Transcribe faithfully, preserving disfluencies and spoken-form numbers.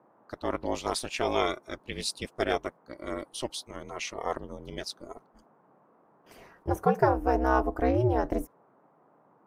которая должна сначала привести в порядок собственную нашу армию, немецкую армию. Насколько война в Украине